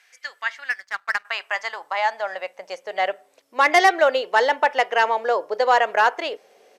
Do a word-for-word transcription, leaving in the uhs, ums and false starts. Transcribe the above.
పశువులను చంపడంపై ప్రజలు భయాందోళన వ్యక్తం చేస్తున్నారు. మండలంలోని వల్లంపట్ల గ్రామంలో బుధవారం రాత్రి